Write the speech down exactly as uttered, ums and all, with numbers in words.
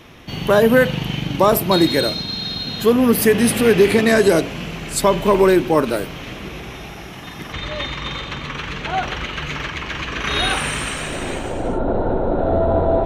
Private bus মালিকেরা। চলুন সে দৃশ্য দেখে নেওয়া যাক সব খবরের পর্দায়।